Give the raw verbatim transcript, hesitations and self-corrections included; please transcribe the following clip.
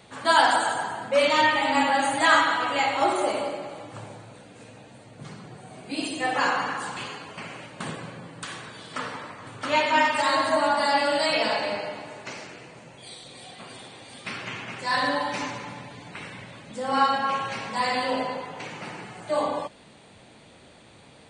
દસ બે ના ત્રણ દસ લાખ એટલે આવશે વીસ ટકા. ત્યારબાદ ચાલુ જવાબદારીઓ લઈ આવે. ચાલુ જવાબદારીઓ તો